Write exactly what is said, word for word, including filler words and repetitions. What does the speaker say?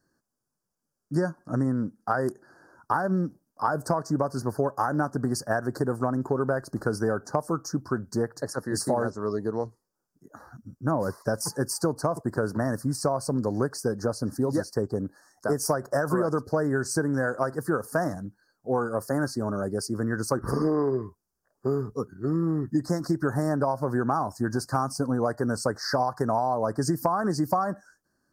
Yeah, I mean, I, I'm, I've talked to you about this before. I'm not the biggest advocate of running quarterbacks because they are tougher to predict. Except for your team has a really good one. No, it, that's it's still tough because, man, if you saw some of the licks that Justin Fields yeah, has taken, it's like every correct. other play you're sitting there, like if you're a fan or a fantasy owner, I guess even, you're just like, you can't keep your hand off of your mouth. You're just constantly like in this like shock and awe. Like, is he fine? Is he fine?